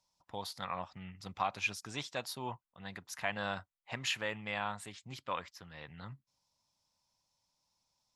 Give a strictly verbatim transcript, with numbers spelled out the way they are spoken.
posten dann auch noch ein sympathisches Gesicht dazu und dann gibt es keine Hemmschwellen mehr, sich nicht bei euch zu melden, ne?